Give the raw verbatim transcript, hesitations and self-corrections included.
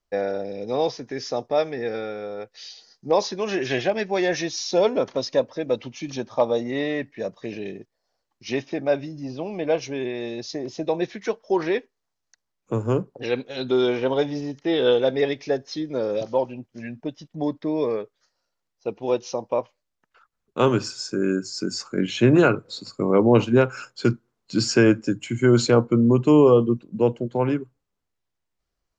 Euh, non, non, c'était sympa, mais euh, non, sinon j'ai j'ai jamais voyagé seul parce qu'après, bah, tout de suite j'ai travaillé, et puis après j'ai j'ai fait ma vie, disons. Mais là, je vais, c'est c'est dans mes futurs projets. Mhm. J'aime- euh, de- J'aimerais visiter euh, l'Amérique latine euh, à bord d'une d'une petite moto. Euh, ça pourrait être sympa. Ah, mais c'est, ce serait génial. Ce serait vraiment génial. C'est, c'est- tu fais aussi un peu de moto euh, de- dans ton temps libre?